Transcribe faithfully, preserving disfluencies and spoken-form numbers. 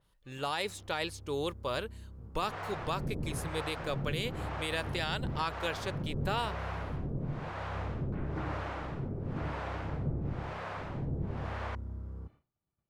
Lifestyle store पर बक्ख-बक्ख किसमें दे कपड़ें मेरा ध्यान आकर्शत कीता।